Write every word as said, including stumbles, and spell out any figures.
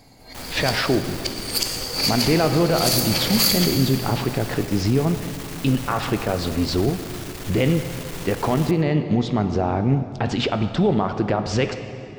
verschoben. Mandela würde also die Zustände in Südafrika kritisieren, in Afrika sowieso, denn der Kontinent, muss man sagen, als ich Abitur machte, gab es sechs